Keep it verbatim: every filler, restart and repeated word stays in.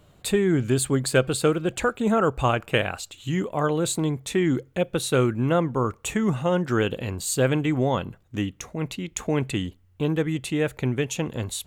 To this week's episode of the Turkey Hunter Podcast. You are listening to episode number two hundred seventy-one, the twenty twenty N W T F Convention and